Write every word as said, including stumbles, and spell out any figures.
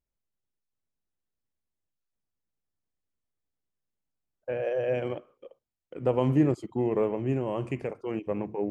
Eh, ma- da bambino sicuro, da bambino anche i cartoni fanno paura.